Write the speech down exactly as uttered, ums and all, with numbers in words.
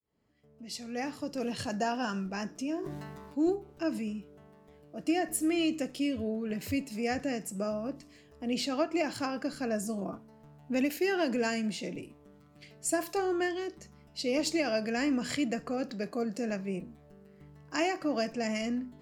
ושולח אותו לחדר האמבטיה, הוא אבי. אותי עצמי תכירו לפי טביעת האצבעות הנשארות לי אחר כך על הזרוע, ולפי הרגליים שלי. סבתא אומרת שיש לי הרגליים הכי דקות בכל תל אביב. איה קוראת להן